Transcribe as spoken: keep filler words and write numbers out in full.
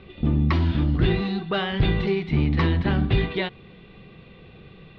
หรือบางทีที่เธอทำอย่าง